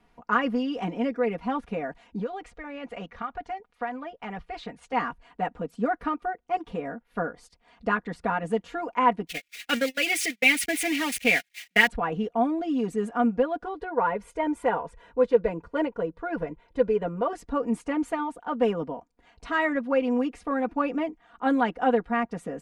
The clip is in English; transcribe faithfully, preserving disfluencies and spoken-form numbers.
I V and integrative healthcare, you'll experience a competent, friendly, and efficient staff that puts your comfort and care first. Doctor Scott is a true advocate of the latest advancements in healthcare. That's why he only uses umbilical-derived stem cells, which have been clinically proven to be the most potent stem cells available. Tired of waiting weeks for an appointment? Unlike other practices,